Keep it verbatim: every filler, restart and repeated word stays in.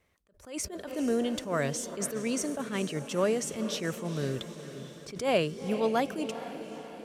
The placement of the moon in Taurus is the reason behind your joyous and cheerful mood. Today, you will likely